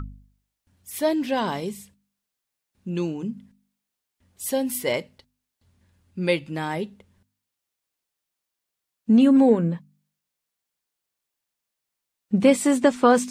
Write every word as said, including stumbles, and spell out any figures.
sunrise, noon, sunset, midnight, new moon. This is the first